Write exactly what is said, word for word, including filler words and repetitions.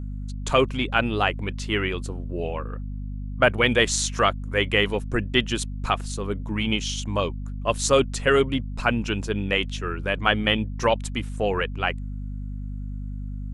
totally unlike materials of war. But when they struck, they gave off prodigious puffs of a greenish smoke, of so terribly pungent a nature that my men dropped before it like